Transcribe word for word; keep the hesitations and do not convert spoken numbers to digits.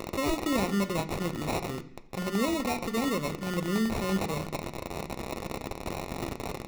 Towards the end of the activity sheet, and the moon is at the end of it when the moon turns forth.